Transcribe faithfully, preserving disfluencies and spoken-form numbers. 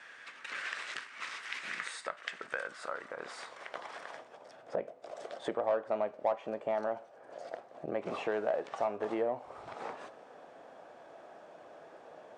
Stuck to the bed. Sorry, guys. It's like super hard because I'm like watching the camera and making sure that it's on video.